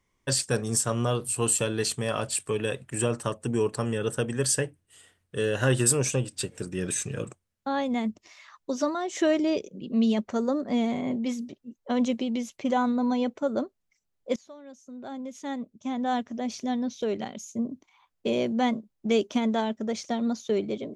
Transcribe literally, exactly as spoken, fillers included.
Gerçekten insanlar sosyalleşmeye aç, böyle güzel tatlı bir ortam yaratabilirsek e, herkesin hoşuna gidecektir diye düşünüyorum. Aynen. O zaman şöyle mi yapalım? Ee, biz bi- önce bir biz planlama yapalım. E sonrasında hani sen kendi arkadaşlarına söylersin. E, ben de kendi arkadaşlarıma söylerim.